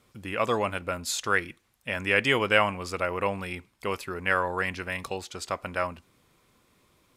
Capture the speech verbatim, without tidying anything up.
The other one had been straight. And the idea with that one was that I would only go through a narrow range of angles, just up and down.